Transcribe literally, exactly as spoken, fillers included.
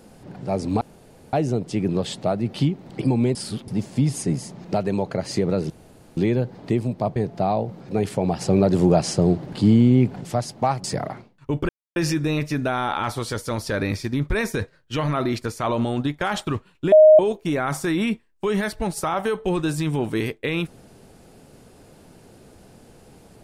das mais, mais antigas do nosso Estado e que, em momentos difíceis da democracia brasileira, teve um papel fundamental na informação e na divulgação que faz parte do Ceará. O presidente da Associação Cearense de Imprensa, jornalista Salomão de Castro, lembrou que a A C I foi responsável por desenvolver em